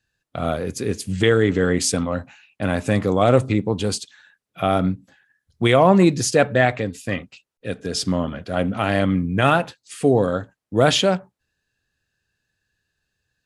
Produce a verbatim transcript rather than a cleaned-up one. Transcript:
Uh, it's it's very, very similar. And I think a lot of people just, um, we all need to step back and think at this moment. I'm, I am not for Russia